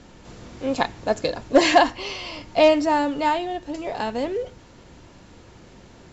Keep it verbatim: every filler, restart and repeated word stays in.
Okay, that's good enough. And um, now you're going to put in your oven.